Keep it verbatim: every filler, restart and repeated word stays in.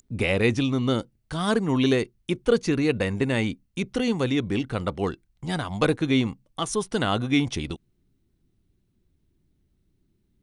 ഗാരേജിൽ നിന്ന് കാറിനുള്ളിലെ ഇത്ര ചെറിയ ഡെന്റിനായി ഇത്രയും വലിയ ബിൽ കണ്ടപ്പോൾ ഞാൻ അമ്പരക്കുകയും അസ്വസ്ഥനാകുകയും ചെയ്തു.